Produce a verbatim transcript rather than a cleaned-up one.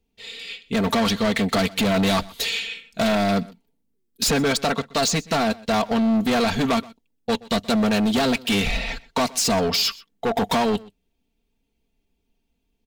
hieno kausi kaiken kaikkiaan. Ja, ää, se myös tarkoittaa sitä, että on vielä hyvä ottaa tämmöinen jälkikatsaus koko kautta